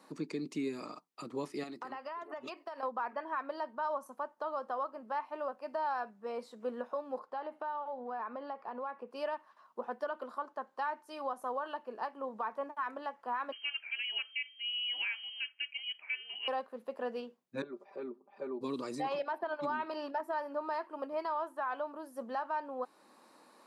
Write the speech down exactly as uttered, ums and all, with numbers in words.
اشوفك انت هتوافقي يعني انا جاهزه جدا، لو بعدين هعمل لك بقى وصفات طاجن طواجن بقى حلوه كده بش- باللحوم مختلفه، واعمل لك انواع كتيره، واحط لك الخلطه بتاعتي واصور لك الاكل، وبعدين هعمل لك هعمل. ايه رايك في الفكره دي؟ حلو حلو حلو برضه عايزين زي مثلا واعمل مثلا ان هم ياكلوا من هنا، واوزع عليهم رز بلبن و...